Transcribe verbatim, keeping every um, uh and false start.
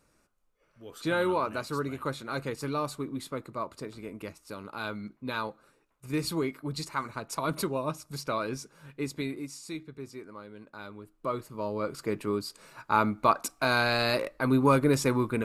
What's Do you know what? That's a really mate? good question. Okay, so last week we spoke about potentially getting guests on. Um, now, this week we just haven't had time to ask for starters. It's been it's super busy at the moment um, with both of our work schedules. Um, but uh, and we were going to say we were going